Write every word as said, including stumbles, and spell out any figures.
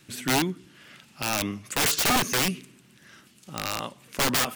through um, First Timothy uh, for about